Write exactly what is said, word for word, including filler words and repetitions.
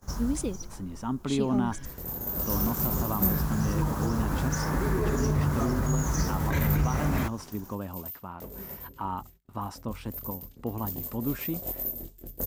Who is it? She asked. Nosa sa vám dostane vôňa čerstvených štrúdle a vareného slivkového lekváru. A vás to všetko pohľadí po duši